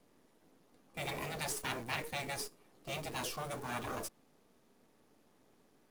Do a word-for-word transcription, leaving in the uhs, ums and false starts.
Gegen Ende des Zweiten Weltkrieges diente das Schulgebäude als